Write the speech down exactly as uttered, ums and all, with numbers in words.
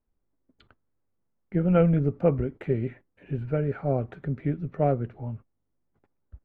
Given only the public key, it is very hard to compute the private one.